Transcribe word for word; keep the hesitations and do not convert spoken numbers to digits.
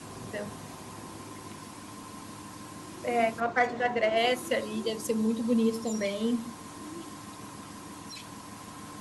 Então, é, aquela parte da Grécia ali deve ser muito bonito também.